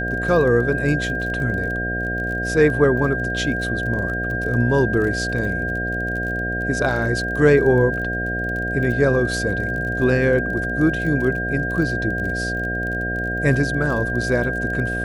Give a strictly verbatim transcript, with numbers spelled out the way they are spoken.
the color of an ancient turnip, save where one of the cheeks was marked with a mulberry stain. His eyes, gray-orbed, in a yellow setting, glared with good-humored inquisitiveness, and his mouth was that of the confirmed